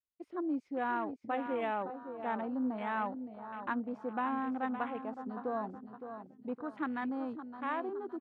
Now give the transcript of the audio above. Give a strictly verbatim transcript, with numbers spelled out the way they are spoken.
बे साननैसोआव बायह्रायाव जानाय लोंनायाव आं बेसेबां रां बाहायगासिनो दं बेखौ साननानै थारैनो